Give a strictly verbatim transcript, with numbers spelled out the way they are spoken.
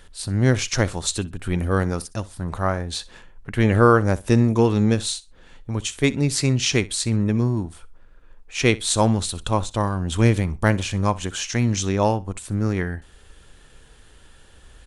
Some merest trifle stood between her and those elfin cries, between her and that thin golden mist in which faintly seen shapes seemed to move. Shapes almost of tossed arms, waving, brandishing objects strangely all but familiar.